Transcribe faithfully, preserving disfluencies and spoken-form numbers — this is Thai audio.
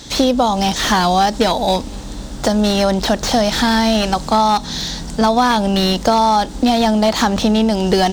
พี่บอกไงคะว่าเดี๋ยวจะมีวันชดเชยให้แล้วก็ระหว่างนี้ก็เนี่ยยังได้ทำที่นี่หนึ่งเดือน